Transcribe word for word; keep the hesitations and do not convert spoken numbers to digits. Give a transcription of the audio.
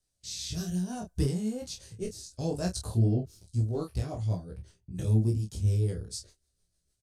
Shut up, bitch. It's, oh, that's cool. You worked out hard. Nobody cares.